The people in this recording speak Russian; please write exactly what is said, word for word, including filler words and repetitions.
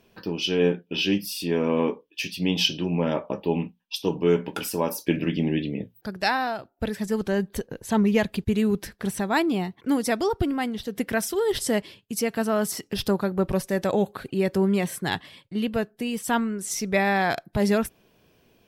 как-то уже жить э, чуть меньше, думая о том, чтобы покрасоваться перед другими людьми. Когда происходил вот этот самый яркий период красования, ну, у тебя было понимание, что ты красуешься, и тебе казалось, что как бы просто это ок, и это уместно? Либо ты сам себя позер?